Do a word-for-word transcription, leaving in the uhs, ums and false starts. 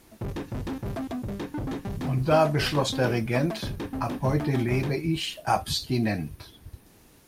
Und da beschloss der Regent: Ab heute lebe ich abstinent.